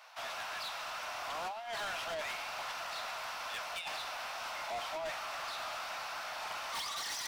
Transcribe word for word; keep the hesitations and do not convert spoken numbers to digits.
Rider's ready. Yep. On point.